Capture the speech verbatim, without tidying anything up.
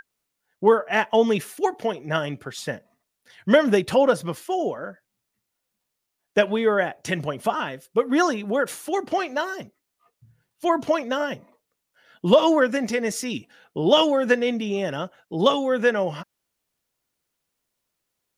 We're at only four point nine percent. Remember, they told us before that we were at ten point five, but really we're at four point nine. four point nine. Lower than Tennessee, lower than Indiana, lower than Ohio.